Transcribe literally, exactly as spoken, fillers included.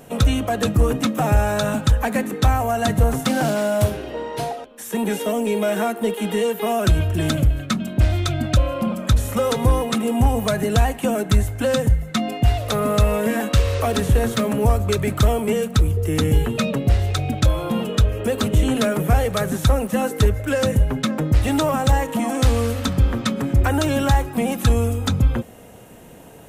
Deeper they go deeper. I got the power like John Cena. Sing the song in my heart, make it day for replay. Slow mo with the move, I they like your display. Oh yeah, all the stress from work, baby, come make we day. Make we chill and vibe as the song just they play. You know I like you, I know you like me too.